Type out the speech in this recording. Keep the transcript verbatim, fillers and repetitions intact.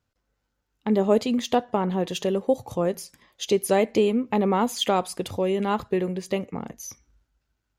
An der heutigen Stadtbahnhaltestelle Hochkreuz steht seitdem eine maßstabsgetreue Nachbildung des Denkmals.